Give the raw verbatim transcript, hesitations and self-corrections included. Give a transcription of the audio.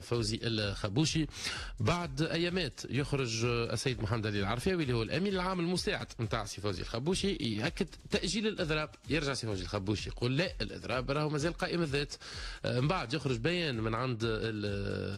فوزي الخبوشي. بعد ايامات يخرج السيد محمد علي العرفاوي اللي هو الامين العام المساعد نتاع سي فوزي الخبوشي ياكد تاجيل الاضراب. يرجع سي فوزي الخبوشي يقول لا، الاضراب راهو مازال قائم الذات. من بعد يخرج بيان من عند